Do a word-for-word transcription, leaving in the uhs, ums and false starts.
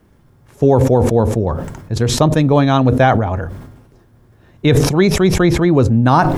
four four four four? Is there something going on with that router? If three three three three was not